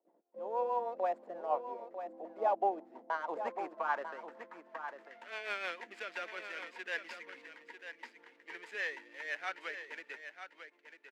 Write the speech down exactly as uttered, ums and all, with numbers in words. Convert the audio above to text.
Western North, we are both. Ah, o secret party, o secret party. Uh, who besides that question? Say that, say that, say that. You know me say, hard work, anything, hard work, anything.